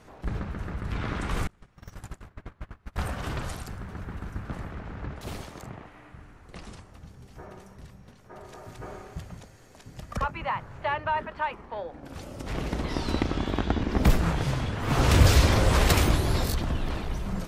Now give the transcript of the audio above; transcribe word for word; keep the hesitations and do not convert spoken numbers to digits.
Copy that. Stand by for Titanfall.